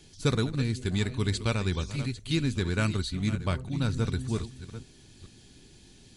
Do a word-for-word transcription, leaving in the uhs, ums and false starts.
se reúne este miércoles para debatir quiénes deberán recibir vacunas de refuerzo.